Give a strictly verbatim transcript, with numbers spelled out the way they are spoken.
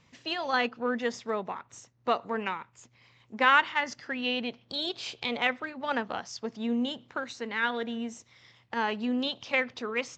feel like we're just robots, but we're not. God has created each and every one of us with unique personalities, uh, unique characteristics.